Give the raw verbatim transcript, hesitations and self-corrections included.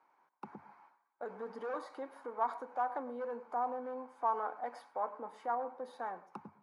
It bedriuwskip ferwachte takom jier in tanimming fan 'e eksport mei fjouwer persint.